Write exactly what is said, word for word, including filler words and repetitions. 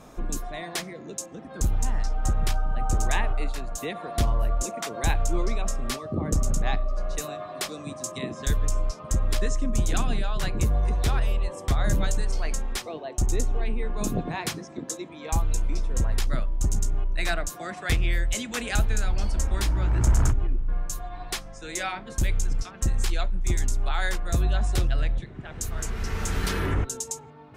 McLaren right here. Look, look at the wrap. Like the wrap is just different, bro. Like look at the wrap. Dude, we got some more cars in the back, just chilling. You feel me? Just getting service. But this can be y'all, y'all. Like if, if y'all ain't inspired by this, like bro, like this right here, bro, in the back, this could really be y'all in the future. Like bro, they got a Porsche right here. Anybody out there that wants a Porsche, bro, this is you. So y'all, I'm just making this content so y'all can be inspired, bro. We got some electric type of cars.